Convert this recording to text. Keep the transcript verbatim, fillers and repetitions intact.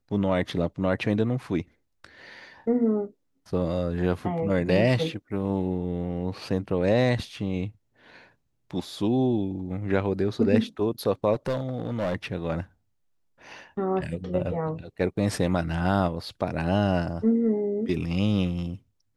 pro norte lá. Pro norte eu ainda não fui. Uhum. Só já fui pro É, também Nordeste, foi. pro Centro-Oeste, pro Sul. Já rodei o Sudeste todo, só falta o o Norte agora. Nossa, Eu, que legal. eu quero conhecer Manaus, Pará, Uhum. Belém.